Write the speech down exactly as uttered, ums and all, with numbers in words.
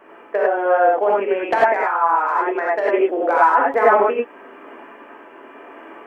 continuitatea alimentării cu gaz. Am vorbit